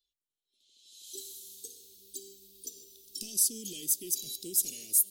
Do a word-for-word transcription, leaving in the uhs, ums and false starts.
تاسو لایسپیس پښتو سره یاست.